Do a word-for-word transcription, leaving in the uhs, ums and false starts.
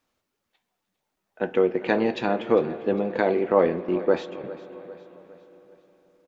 A doedd y caniatâd hwn ddim yn cael ei roi yn ddigwestiwn.